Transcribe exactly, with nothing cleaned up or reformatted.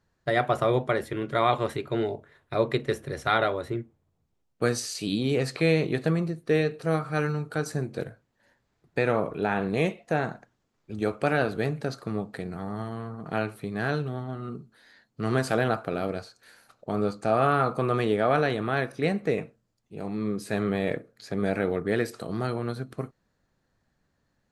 ¿Te haya pasado algo parecido en un trabajo, así como algo que te estresara o así? Pues sí, es que yo también intenté trabajar en un call center, pero la neta, yo para las ventas como que no, al final no, no me salen las palabras. Cuando estaba, cuando me llegaba la llamada del cliente, yo, mm, se me, se me revolvía el estómago, no sé por qué.